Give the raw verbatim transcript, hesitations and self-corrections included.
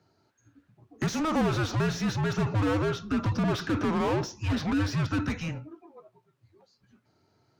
És una de les esglésies més decorades de totes les catedrals i esglésies de Pequín.